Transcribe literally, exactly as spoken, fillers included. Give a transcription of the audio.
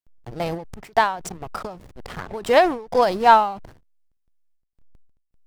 很累，我不知道怎么克服它。我觉得如果要